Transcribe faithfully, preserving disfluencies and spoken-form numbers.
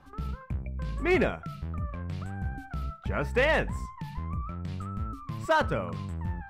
Mina! Just Dance! Sato!